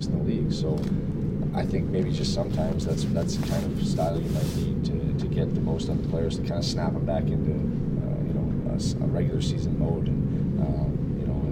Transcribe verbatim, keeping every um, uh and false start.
in the league. So I think maybe just sometimes that's that's the kind of style you might need to, to get the most out of the players, to kind of snap them back into uh, you know a, a regular season mode. And, um,